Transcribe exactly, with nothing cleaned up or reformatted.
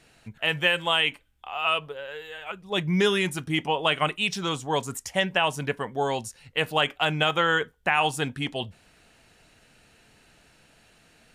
And then like uh, like millions of people, like on each of those worlds, it's ten thousand different worlds. If like another thousand people